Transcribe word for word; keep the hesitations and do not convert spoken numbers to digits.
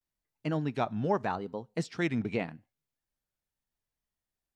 and only got more valuable as trading began.